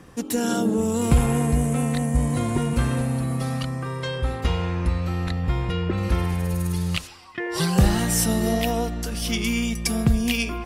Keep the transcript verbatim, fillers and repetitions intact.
ほらそっと瞳